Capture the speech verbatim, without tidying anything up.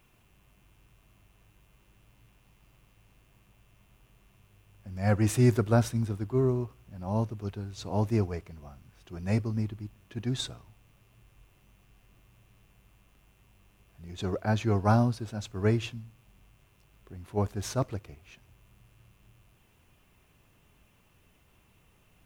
And may I receive the blessings of the Guru and all the Buddhas, all the awakened ones, to enable me to be to do so. And you, as you arouse this aspiration, bring forth this supplication.